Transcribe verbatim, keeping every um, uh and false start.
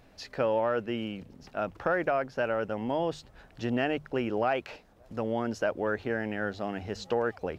Mexico are the uh, prairie dogs that are the most genetically like the ones that were here in Arizona historically.